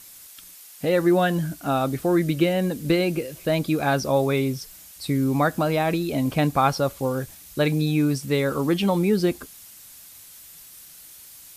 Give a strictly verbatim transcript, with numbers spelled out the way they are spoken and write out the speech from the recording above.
Hey everyone, uh, before we begin, big thank you as always to Mark Malyari and Ken Pasa for letting me use their original music